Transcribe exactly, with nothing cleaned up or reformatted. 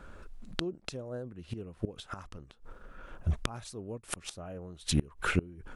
Don't tell anybody here of what's happened, and pass the word for silence to your crew